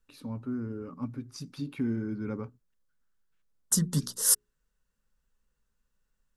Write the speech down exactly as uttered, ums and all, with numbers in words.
qui sont un peu, euh, un peu typiques euh, de là-bas. Typique.